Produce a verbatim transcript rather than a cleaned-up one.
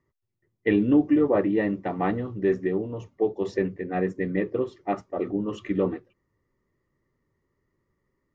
El núcleo varía en tamaño desde unos pocos centenares de metros hasta algunos kilómetros.